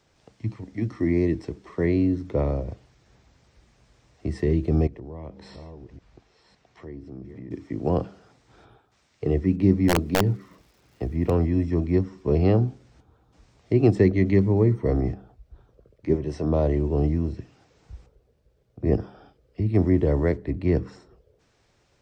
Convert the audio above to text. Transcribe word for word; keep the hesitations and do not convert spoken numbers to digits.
You, you created to praise God. He said he can make the rocks. Praise him if you, if you want. And if he give you a gift, if you don't use your gift for him, he can take your gift away from you. Give it to somebody who's going to use it. You know, he can redirect the gifts.